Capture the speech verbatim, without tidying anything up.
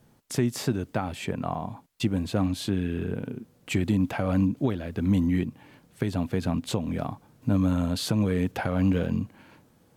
这一次的大选啊，基本上是决定台湾未来的命运，非常非常重要。那么身为台湾人，